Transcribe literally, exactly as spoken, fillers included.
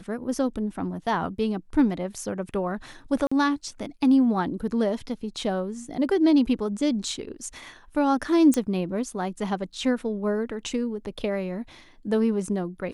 It was open from without, being a primitive sort of door, with a latch that any one could lift if he chose, and a good many people did choose, for all kinds of neighbors liked to have a cheerful word or two with the carrier, though he was no great